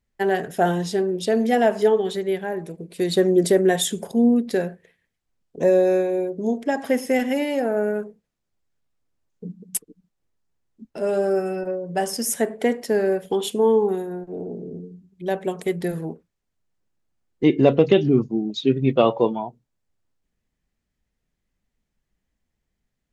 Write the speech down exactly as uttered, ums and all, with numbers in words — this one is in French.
la- Enfin, j'aime, j'aime bien la viande en général, donc euh, j'aime, j'aime la choucroute. Euh, mon plat préféré, euh, euh, bah, ce serait peut-être, euh, franchement, euh, la blanquette de veau. Et la plaquette de veau se prépare comment?